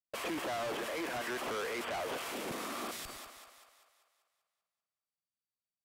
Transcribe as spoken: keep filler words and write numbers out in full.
two thousand eight hundred for eight thousand.